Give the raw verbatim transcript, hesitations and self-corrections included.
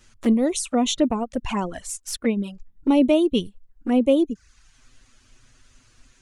The nurse rushed about the palace, screaming, "My baby! My baby!"